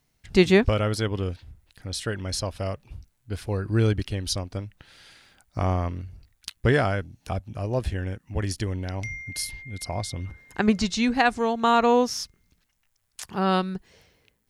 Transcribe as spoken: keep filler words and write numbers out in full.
Did you? But I was able to kind of straighten myself out before it really became something. Um, but yeah, I, I I love hearing it. What he's doing now, it's it's awesome. I mean, did you have role models? Um,